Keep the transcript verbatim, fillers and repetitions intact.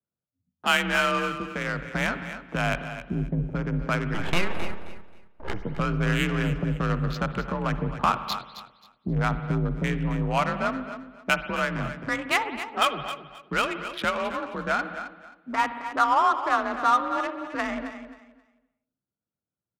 I know that they are plants that you can put inside of your cave. I suppose they're usually in some sort of receptacle like a pot. You have to occasionally water them. That's what I know. Pretty good. Oh, really? Show over? We're done? That's all, so that's all I'm going to say.